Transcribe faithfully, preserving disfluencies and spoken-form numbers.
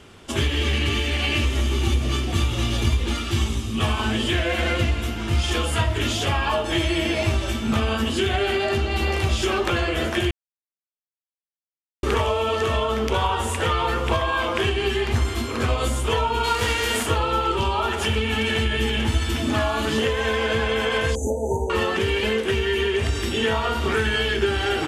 Нам є що захищати, нам є що берегти. Родом Донбас, Карпати, простори золоті, нам є. Як прийде